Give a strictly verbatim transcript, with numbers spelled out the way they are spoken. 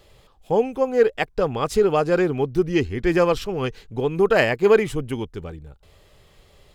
হংকংয়ের একটা মাছের বাজারের মধ্য দিয়ে হেঁটে যাওয়ার সময় গন্ধটা একেবারেই সহ্য করতে পারি না।